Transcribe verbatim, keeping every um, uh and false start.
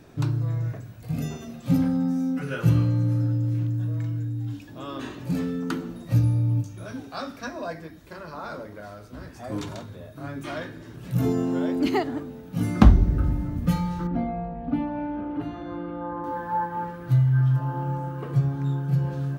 Or is that low? Um, I, I kind of liked it kind of high like that. It was nice. I loved it. High and tight, right?